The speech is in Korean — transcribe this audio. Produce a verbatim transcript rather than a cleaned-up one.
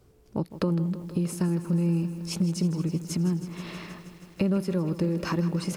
어떤 일상을 보내시는진 모르겠지만 에너지를 얻을 다른 곳이